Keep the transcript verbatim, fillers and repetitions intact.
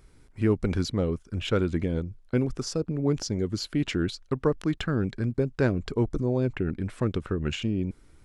He opened his mouth and shut it again, and with a sudden wincing of his features, abruptly turned and bent down to open the lantern in front of her machine.